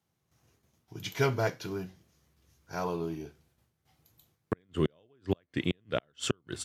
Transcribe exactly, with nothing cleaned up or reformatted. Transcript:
Would you come back to him? Hallelujah. Friends, we always like to end our service